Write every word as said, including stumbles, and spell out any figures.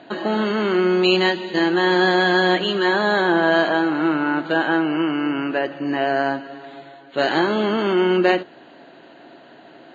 من السماء ماء فأنبتنا فأنبت